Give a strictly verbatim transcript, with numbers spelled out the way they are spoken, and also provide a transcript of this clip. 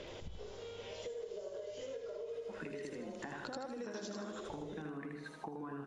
Ofrece ventajas cables a los compradores como a los